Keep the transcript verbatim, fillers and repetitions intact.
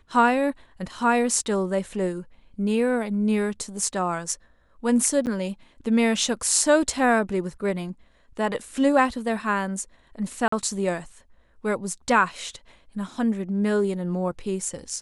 Higher and higher still they flew, nearer and nearer to the stars, when suddenly the mirror shook so terribly with grinning that it flew out of their hands and fell to the earth, where it was dashed in a hundred million and more pieces.